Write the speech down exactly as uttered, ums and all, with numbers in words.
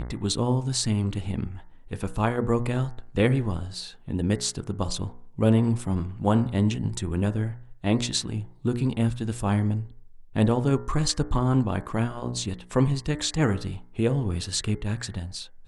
It was all the same to him. If a fire broke out, there he was, in the midst of the bustle, running from one engine to another, anxiously looking after the firemen. And although pressed upon by crowds, yet from his dexterity he always escaped accidents.